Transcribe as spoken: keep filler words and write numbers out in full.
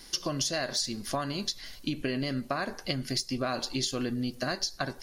concerts simfònics i prenent part en festivals i solemnitats artístiques.